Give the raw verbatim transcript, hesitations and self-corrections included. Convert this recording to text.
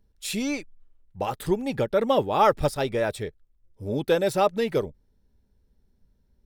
છી! બાથરૂમની ગટરમાં વાળ ફસાઈ ગયા છે. હું તેને સાફ નહીં કરું.